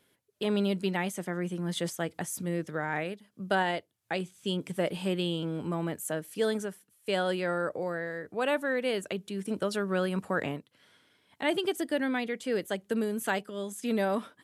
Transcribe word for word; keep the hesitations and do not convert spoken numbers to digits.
I mean, it'd be nice if everything was just like a smooth ride, but I think that hitting moments of feelings of failure or whatever it is, I do think those are really important. And I think it's a good reminder, too. It's like the moon cycles, you know.